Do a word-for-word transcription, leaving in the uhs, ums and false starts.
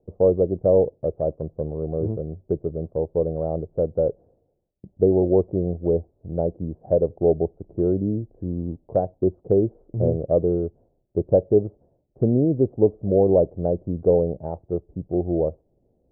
as far as I could tell, aside from some rumors mm-hmm. and bits of info floating around, it said that they were working with Nike's head of global security to crack this case mm-hmm. and other detectives. To me, this looks more like Nike going after people who are